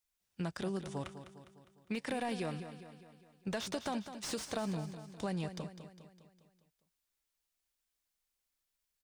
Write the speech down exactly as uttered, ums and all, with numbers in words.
Накрыло двор. Микрорайон. Да что там всю страну, планету.